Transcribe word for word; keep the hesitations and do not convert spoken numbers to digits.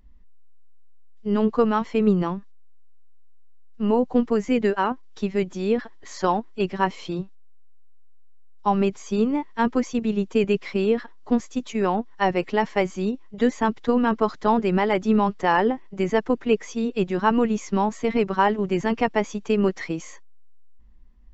Nom commun féminin. Mot composé de a, qui veut dire sang, et graphie. En médecine, impossibilité d'écrire, constituant, avec l'aphasie, deux symptômes importants des maladies mentales, des apoplexies et du ramollissement cérébral ou des incapacités motrices.